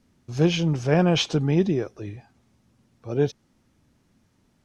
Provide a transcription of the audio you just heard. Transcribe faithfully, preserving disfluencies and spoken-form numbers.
The vision vanished immediately, but it